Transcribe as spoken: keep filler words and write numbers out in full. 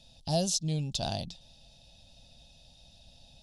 as noontide.